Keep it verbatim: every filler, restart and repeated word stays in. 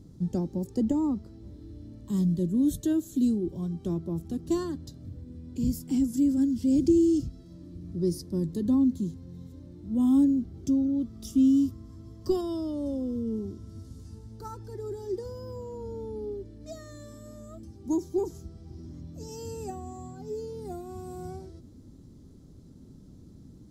on top of the dog, and the rooster flew on top of the cat. "Is everyone ready?" whispered the donkey. "One, two, three, go!" Cock-a-doodle-doo! Meow! Woof woof!